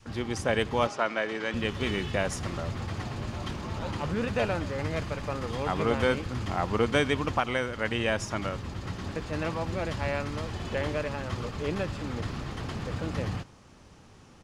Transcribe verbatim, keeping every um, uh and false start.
చూపిస్తారు ఎక్కువ వస్తుంది అది ఇది అని చెప్పి చేస్తున్నారు. అభివృద్ధి ఎలా ఉంది జగన్ గారి పరిపాలన? అభివృద్ధి అభివృద్ధి అయితే ఇప్పుడు పర్లేదు, రెడీ చేస్తున్నారు. అంటే చంద్రబాబు గారి హయాంలో జగన్ గారి హయాంలో ఏం నచ్చింది?